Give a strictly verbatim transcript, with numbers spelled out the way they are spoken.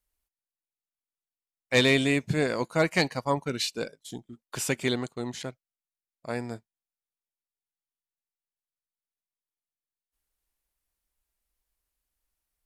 Eleyleyip'i okurken kafam karıştı. Çünkü kısa kelime koymuşlar. Aynen.